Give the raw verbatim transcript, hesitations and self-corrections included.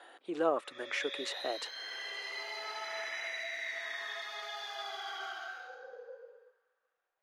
He laughed and then shook his head.